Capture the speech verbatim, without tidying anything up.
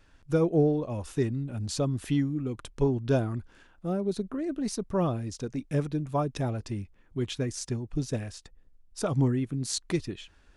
Though all are thin and some few looked pulled down, I was agreeably surprised at the evident vitality which they still possessed. Some were even skittish.